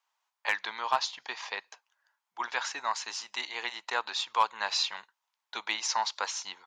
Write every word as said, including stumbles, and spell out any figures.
Elle demeura stupéfaite, bouleversée dans ses idées héréditaires de subordination, d'obéissance passive.